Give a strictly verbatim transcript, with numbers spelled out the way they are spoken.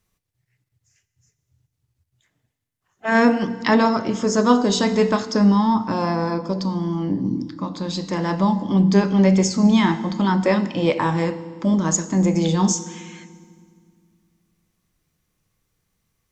Euh, alors, il faut savoir que chaque département, euh, quand on, quand j'étais à la banque, on, de- on était soumis à un contrôle interne et à répondre à certaines exigences.